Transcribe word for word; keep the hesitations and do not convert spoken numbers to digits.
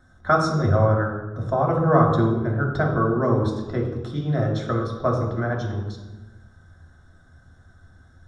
Constantly, however, the thought of Naratu and her temper rose to take the keen edge from his pleasant imaginings.